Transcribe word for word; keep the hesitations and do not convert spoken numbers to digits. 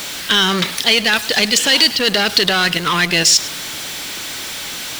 Um, I, adopt, I decided to adopt a dog in August